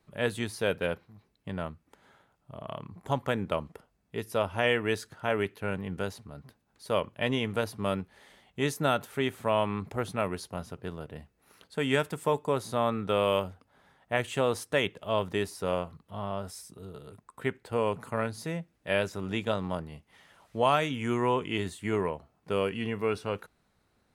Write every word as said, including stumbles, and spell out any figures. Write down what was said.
as you said, that you know, um, pump and dump. It's a high risk, high return investment. So any investment is not free from personal responsibility. So you have to focus on the actual state of this uh, uh, cryptocurrency as legal money. Why euro is euro, the universal